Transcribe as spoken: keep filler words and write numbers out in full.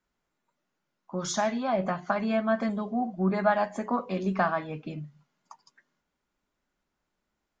Gosaria eta afaria ematen dugu gure baratzeko elikagaiekin.